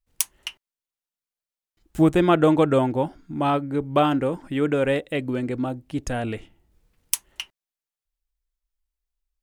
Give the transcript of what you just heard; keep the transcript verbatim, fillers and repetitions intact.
Puothe madongo dongo mag bando yudore e gwenge mag Kitale.